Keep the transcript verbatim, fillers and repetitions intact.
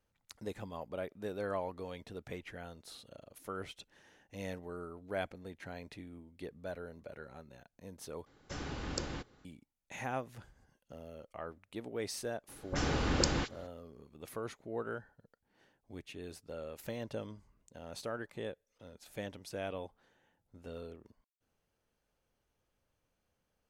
they come out. But I, they're all going to the Patreons uh, first, and we're rapidly trying to get better and better on that. And so we have uh, our giveaway set for uh, the first quarter, which is the Phantom uh, starter kit. Uh, it's Phantom saddle, the